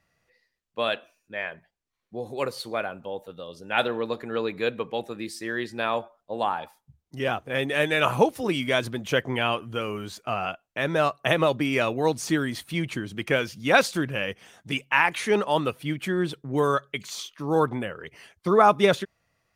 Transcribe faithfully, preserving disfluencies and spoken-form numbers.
But, man, well, what a sweat on both of those. And neither were looking really good, but both of these series now alive. Yeah, and and and hopefully you guys have been checking out those uh, M L, M L B uh, World Series futures, because yesterday the action on the futures were extraordinary. Throughout the yesterday